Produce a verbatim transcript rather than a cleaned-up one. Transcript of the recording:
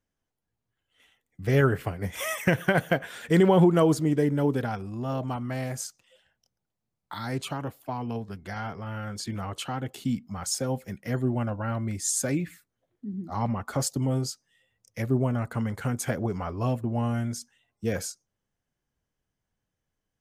Very funny. Anyone who knows me, they know that I love my mask. I try to follow the guidelines. You know, I try to keep myself and everyone around me safe. Mm-hmm. All my customers, everyone I come in contact with, my loved ones. Yes.